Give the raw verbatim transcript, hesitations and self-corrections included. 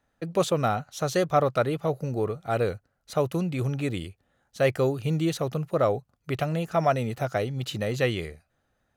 ऋतिक र'शनआ सासे भारतारि फावखुंगुर आरो सावथुन दिहुनगिरि जायखौ हिन्दी सावथुनफोराव बिथांनि खामानिनि थाखाय मिथिनाय जायो।